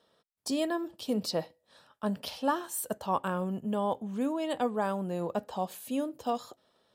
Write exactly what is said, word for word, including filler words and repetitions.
Déanam cinnte, an cleas atá ann ná ruainn a roghnú atá fiontach